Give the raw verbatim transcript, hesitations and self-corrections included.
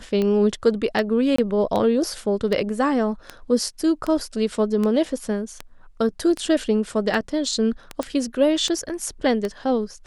Nothing which could be agreeable or useful to the exile was too costly for the munificence, or too trifling for the attention of his gracious and splendid host.